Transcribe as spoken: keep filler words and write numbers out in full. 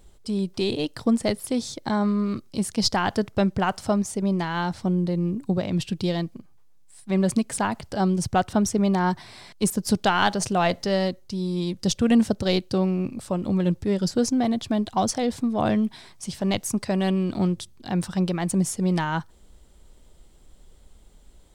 Die Idee grundsätzlich ähm, ist gestartet beim Plattformseminar von den U B M-Studierenden. Wem das nichts sagt, ähm, das Plattformseminar ist dazu da, dass Leute, die der Studienvertretung von Umwelt- und Bioressourcenmanagement aushelfen wollen, sich vernetzen können und einfach ein gemeinsames Seminar